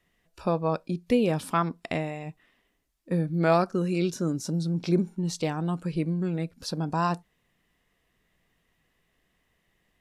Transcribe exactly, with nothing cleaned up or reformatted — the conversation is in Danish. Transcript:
popper idéer frem af øh, mørket hele tiden, sådan som glimtende stjerner på himlen, ikke? Så man bare